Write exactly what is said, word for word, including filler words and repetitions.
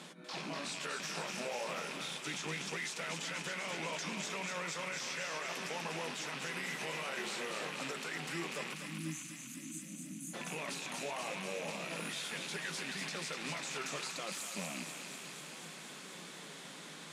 Monster Truck Wars, featuring freestyle champion Outlaw, Tombstone, Arizona Sheriff, former world champion Equalizer, and the debut of the Plus Quad Wars. Get tickets and details at monster trucks dot fun.